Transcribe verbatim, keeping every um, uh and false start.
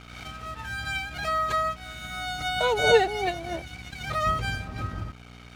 Affet beni.